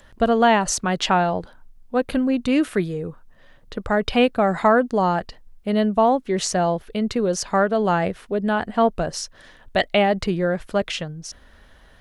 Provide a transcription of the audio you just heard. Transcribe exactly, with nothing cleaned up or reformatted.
But alas, my child, what can we do for you? To partake our hard lot and involve yourself into as hard a life would not help us, but add to your afflictions.